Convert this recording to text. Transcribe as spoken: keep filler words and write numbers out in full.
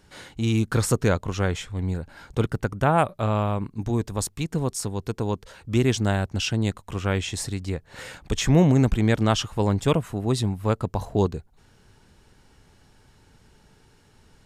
и красоты окружающего мира, только тогда э, будет воспитываться вот это вот бережное отношение к окружающей среде. Почему мы, например, наших волонтеров вывозим в эко-походы?